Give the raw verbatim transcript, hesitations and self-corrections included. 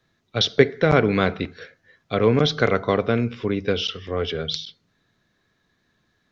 Aspecte aromàtic: aromes que recorden fruites roges.